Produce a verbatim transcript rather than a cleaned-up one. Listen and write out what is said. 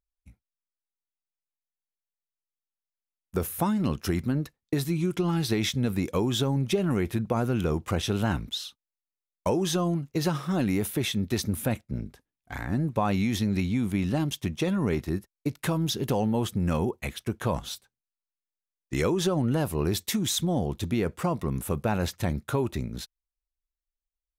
The final treatment is the utilization of the ozone generated by the low-pressure lamps. Ozone is a highly efficient disinfectant, and by using the U V lamps to generate it, it comes at almost no extra cost. The ozone level is too small to be a problem for ballast tank coatings,